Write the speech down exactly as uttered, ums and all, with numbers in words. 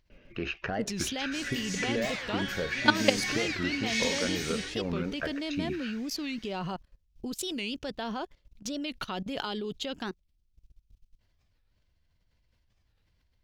जिसलै में फीडबैक दित्ता तां रेस्टोरेंट गी मैनेजर दे पिच्छे पढ़दे कन्नै में मायूस होई गेआ हा। उसी नेईं पता हा जे में खाद्य आलोचक आं।